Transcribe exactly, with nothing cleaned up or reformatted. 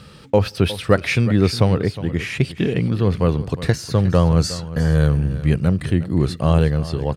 Obstruction, dieser Song hat echt eine Geschichte, irgendwie so. Das war so ein Protestsong damals, ähm, Vietnamkrieg, U S A, der ganze Rotz.